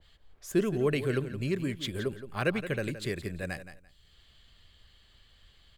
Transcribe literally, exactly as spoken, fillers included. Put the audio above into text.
சிறு ஓடைகளும் நீர்வீழ்ச்சிகளும் அரபிக்கடலைச் சேர்க்கின்றன.